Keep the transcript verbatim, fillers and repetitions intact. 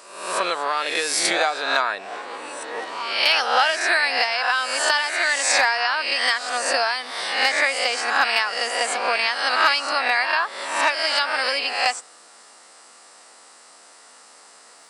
from the Veronicas two thousand nine. Yeah, a lot of touring, Dave. Um, we started our tour in Australia, a big national tour, and Metro Station are coming out with us, they're supporting us, and then we're coming to America to hopefully jump on a really big festival.